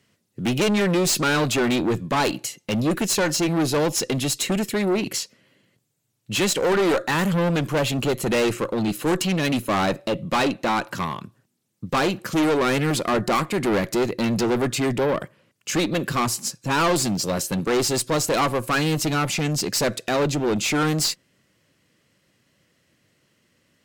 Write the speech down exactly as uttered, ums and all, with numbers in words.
Begin your new smile journey with Byte, and you could start seeing results in just two to three weeks. Just order your at-home impression kit today for only fourteen ninety-five at byte dot com. Byte clear aligners are doctor-directed and delivered to your door. Treatment costs thousands less than braces, plus they offer financing options, accept eligible insurance.